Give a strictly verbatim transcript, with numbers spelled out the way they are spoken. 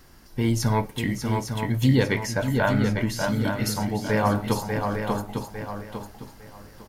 Paysan obtus, vit avec sa femme Lucie et son beau-père le torteur.